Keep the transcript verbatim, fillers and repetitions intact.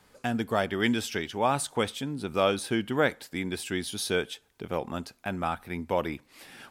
and the greater industry to ask questions of those who direct the industry's research, development and marketing body.